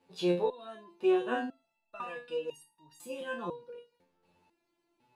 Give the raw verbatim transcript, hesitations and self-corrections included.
llevó ante Adán para que les pusiera nombre.